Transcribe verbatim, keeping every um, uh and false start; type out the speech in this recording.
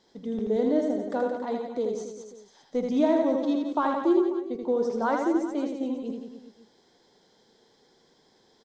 to do learners and code eight tests. The D A will keep fighting because license testing is